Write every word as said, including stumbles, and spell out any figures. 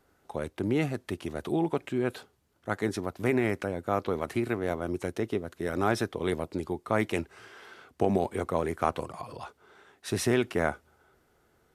että miehet tekivät ulkotyöt, rakensivat veneitä ja kaatoivat hirveä vai mitä tekivätkin. Ja naiset olivat niin kuin kaiken pomo, joka oli katon alla. Se selkeä